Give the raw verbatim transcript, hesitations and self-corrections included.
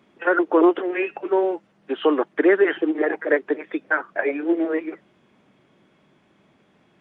Claro, con otro vehículo, que son los tres de similares características, hay uno de ellos